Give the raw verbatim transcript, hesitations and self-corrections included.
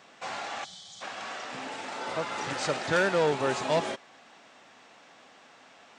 Oh, and some turnovers off